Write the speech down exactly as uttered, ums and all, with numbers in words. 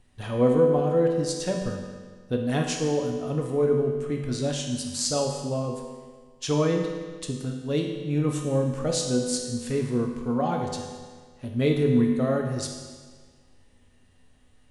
However moderate his temper, the natural and unavoidable prepossessions of self-love, joined to the late uniform precedence in favor of prerogative, had made him regard his